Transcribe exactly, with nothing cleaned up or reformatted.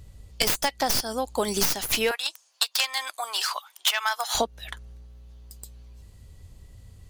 Está casado con Lisa Fiori y tienen un hijo, llamado Hopper.